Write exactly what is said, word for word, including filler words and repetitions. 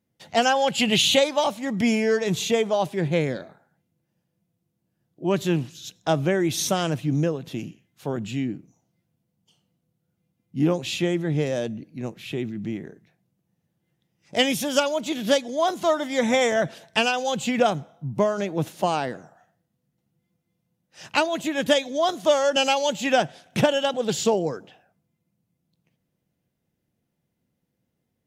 And I want you to shave off your beard and shave off your hair, which is a very sign of humility for a Jew. You don't shave your head, you don't shave your beard. And he says, I want you to take one third of your hair and I want you to burn it with fire. I want you to take one third and I want you to cut it up with a sword.